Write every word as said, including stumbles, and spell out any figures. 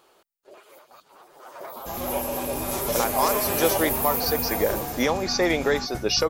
I'd honestly just read part six again. The only saving grace is the sugar